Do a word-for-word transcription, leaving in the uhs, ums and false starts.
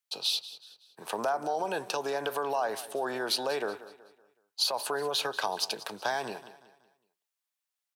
And from that moment until the end of her life, four years later, suffering was her constant companion.